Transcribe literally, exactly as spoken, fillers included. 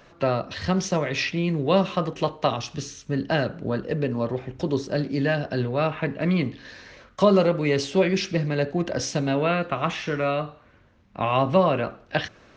خمسة وعشرين واحد ثلاثة عشر باسم الآب والابن والروح القدس الإله الواحد أمين. قال الرب يسوع: يشبه ملكوت السماوات عشرة عذارى